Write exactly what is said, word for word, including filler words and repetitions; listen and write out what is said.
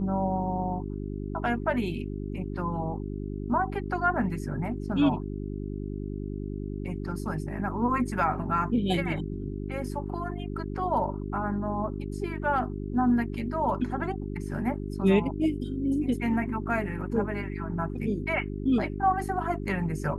あのーなんかやっぱり、えっと、マーケットがあるんですよね。その、ええ、えっと、そうですね。なんか魚市場があっええ、て、で、そこに行くと、あの、市場なんだけど、食べれるんですよね。そええ、の、いいですね。新鮮な魚介類を食べれるようになっていて、まあ、いっぱいお店が入ってるんですよ。